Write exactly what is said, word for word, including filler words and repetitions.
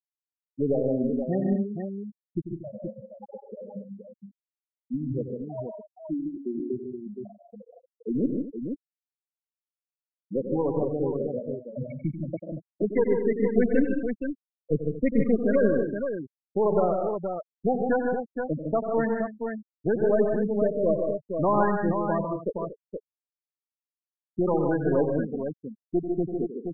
Như vậy là những tháng tháng khi chúng ta thích như vậy là như vậy khi từ từ từ từ nhất từ nhất Let's go to the Okay, the second question, question, it's the second question for the for the culture and suffering, suffering, Revelation chapter nine to five. Good old Revelation, good good good.